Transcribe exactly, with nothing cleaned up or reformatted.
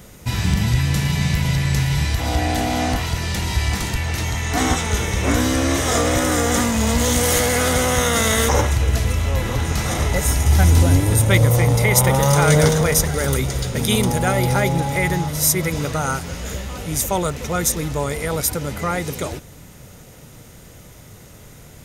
It's been a fantastic Otago Classic Rally. Again today, Hayden Paddon setting the bar. He's followed closely by Alistair McRae. They've got